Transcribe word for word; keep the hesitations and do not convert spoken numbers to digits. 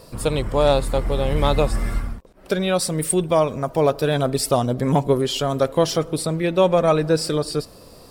Crni pojas, tako da ima dosta. Trenirao sam i fudbal, na pola terena bi stao, ne bi mogao više. Onda košarku sam bio dobar, ali desilo se